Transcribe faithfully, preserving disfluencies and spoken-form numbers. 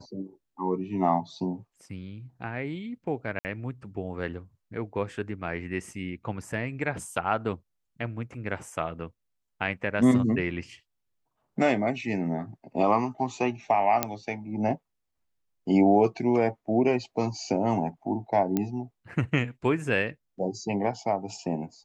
sim, a original, sim. Sim. Aí, pô, cara, é muito bom, velho. Eu gosto demais desse. Como isso é engraçado. É muito engraçado a interação Uhum. deles. Não, imagino, né? Ela não consegue falar, não consegue, né? E o outro é pura expansão, é puro carisma. Pois é. Deve ser engraçado as cenas.